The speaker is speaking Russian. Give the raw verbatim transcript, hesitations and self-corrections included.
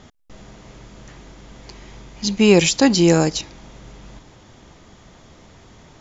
сбер что делать